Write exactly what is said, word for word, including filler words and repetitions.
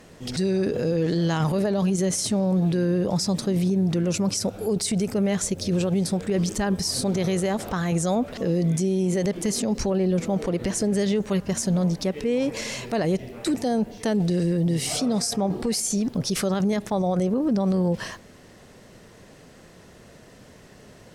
de euh, la revalorisation de, en centre-ville de logements qui sont au-dessus des commerces et qui aujourd'hui ne sont plus habitables, ce sont des réserves par exemple, euh, des adaptations pour les logements pour les personnes âgées ou pour les personnes handicapées. Voilà, il y a tout un tas de, de financements possibles. Donc il faudra venir prendre rendez-vous dans nos